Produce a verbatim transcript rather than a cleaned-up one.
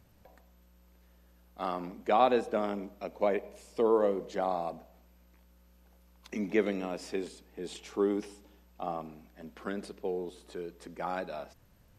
Um, God has done a quite thorough job in giving us His His truth um, and principles to, to guide us.